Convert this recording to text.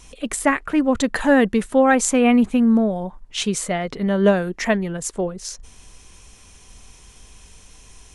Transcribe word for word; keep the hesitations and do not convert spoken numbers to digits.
"Exactly what occurred before I say anything more," she said in a low, tremulous voice.